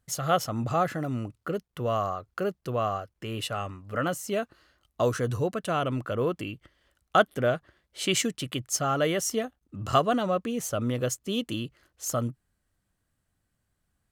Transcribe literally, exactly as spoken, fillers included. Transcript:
सः सम्भाषणं कृत्वा कृत्वा तेषां व्रणस्य औषधोपचारं करोति अत्र शिशुचिकित्सालयस्य भवनमपि सम्यगस्तीति सन्